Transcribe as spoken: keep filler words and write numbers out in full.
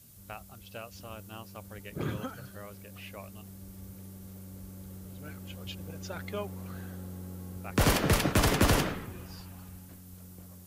I'm just outside now, so I'll probably get killed. That's where I was getting shot and then. I'm charging a bit of taco. Back.